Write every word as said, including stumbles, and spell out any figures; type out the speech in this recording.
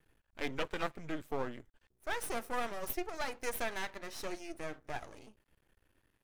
Ain't nothing I can do for you. First and foremost, people like this are not going to show you their belly.